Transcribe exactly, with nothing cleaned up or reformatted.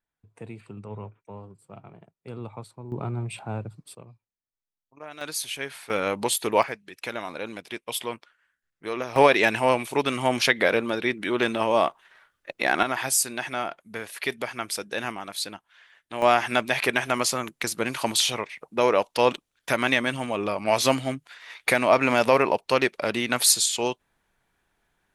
التاريخ لدوري أبطال، فيعني إيه اللي حصل أنا مش عارف بصراحة. والله انا لسه شايف آه، بوست الواحد بيتكلم عن ريال مدريد اصلا. بيقول هو يعني هو المفروض ان هو مشجع ريال مدريد، بيقول ان هو يعني انا حاسس ان احنا ب- في كدبه احنا مصدقينها مع نفسنا. ان هو احنا بنحكي ان احنا مثلا كسبانين خمستاشر دوري ابطال، ثمانية منهم ولا معظمهم كانوا قبل ما دوري الابطال يبقى ليه نفس الصوت